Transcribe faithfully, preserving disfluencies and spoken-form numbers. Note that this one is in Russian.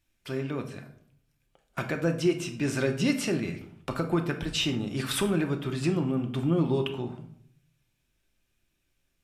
Твои люди. А когда дети без родителей, по какой-то причине, их всунули в эту резиновую надувную лодку.